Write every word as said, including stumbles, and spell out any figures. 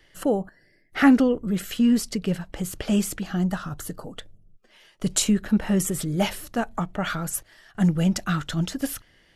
For Handel refused to give up his place behind the harpsichord. The two composers left the opera house and went out onto the square.